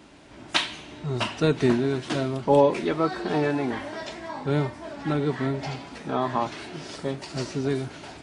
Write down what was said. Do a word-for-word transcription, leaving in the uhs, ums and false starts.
嗯，再点这个下来吧。我要不要看一下那个？不用，那个不用看。然后好，可以，还是这个。